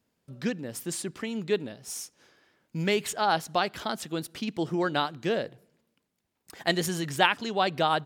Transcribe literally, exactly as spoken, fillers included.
goodness, this supreme goodness, makes us, by consequence, people who are not good. And this is exactly why God